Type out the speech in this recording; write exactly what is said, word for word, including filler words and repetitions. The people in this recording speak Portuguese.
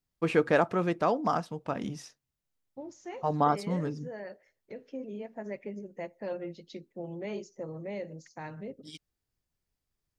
Poxa, eu quero aproveitar ao máximo o país. Com Ao máximo mesmo. certeza. Eu queria fazer aquele intercâmbio de tipo um mês, pelo menos, sabe?